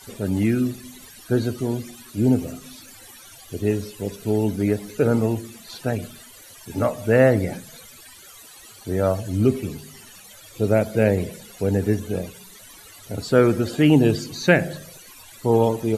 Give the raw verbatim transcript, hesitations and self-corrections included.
a new physical universe. It is what's called the eternal state. It's not there yet. We are looking to that day when it is there. And so the scene is set for the